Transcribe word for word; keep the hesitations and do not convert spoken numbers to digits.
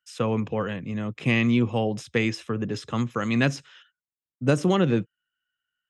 so important, you know, can you hold space for the discomfort? I mean, that's that's one of the